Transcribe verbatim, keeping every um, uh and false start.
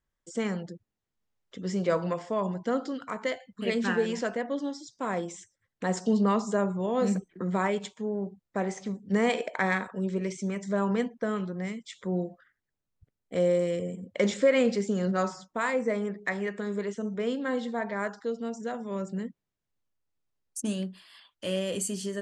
Sendo, tipo assim, de alguma forma, tanto até, porque a gente vê Reparo. isso até pelos nossos pais, mas com os nossos avós Hum, vai, tipo, parece que, né, a- o envelhecimento vai aumentando, né? Tipo, é, é diferente, assim, os nossos pais ainda ainda estão envelhecendo bem mais devagar do que os nossos avós, né? sim. É, esses dias